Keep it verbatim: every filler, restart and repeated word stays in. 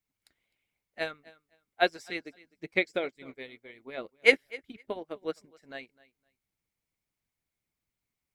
Um, as I say, the, the Kickstarter is doing very, very well. If people have listened tonight